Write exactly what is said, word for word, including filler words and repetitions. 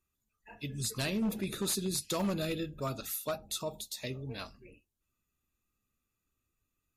It was named because it is dominated by the flat-topped Table Mountain.